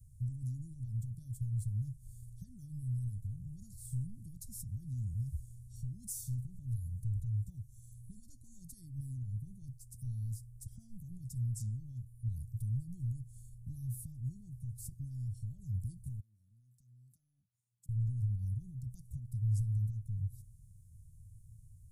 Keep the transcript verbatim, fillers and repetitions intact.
個議會嘅運作比較暢順咧，喺兩樣嘢嚟講，我覺得選咗七十位議員咧，好似嗰個難度更高。你覺得嗰、那個即係未來嗰、那個誒、呃、香港個政治嗰個環境咧，會唔會立法會嗰個角色咧，可能比過往咧更加重要，同埋嗰個嘅不確定性更加高？